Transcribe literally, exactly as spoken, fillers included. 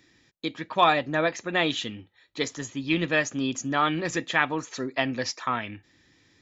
It required no explanation, just as the universe needs none as it travels through endless time.